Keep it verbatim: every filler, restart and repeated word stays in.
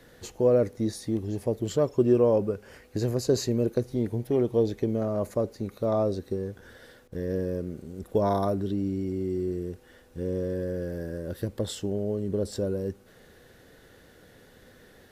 Scuole artistiche, così ho fatto un sacco di robe, che se facessi i mercatini con tutte le cose che mi ha fatto in casa, che, eh, quadri, eh, acchiappasogni, braccialetti.